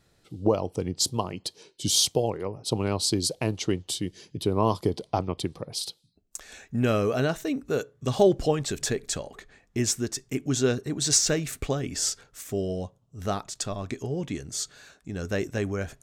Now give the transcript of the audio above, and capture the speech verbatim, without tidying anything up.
wealth and its might to spoil someone else's entry into, into the market, I'm not impressed. No, and I think that the whole point of TikTok is that it was a it was a safe place for that target audience. You know, they, they were